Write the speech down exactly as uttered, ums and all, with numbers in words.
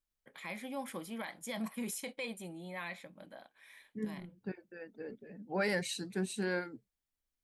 还是用手机软件吧，有一些背景音啊什么的。对，嗯，对对对对，我也是，就是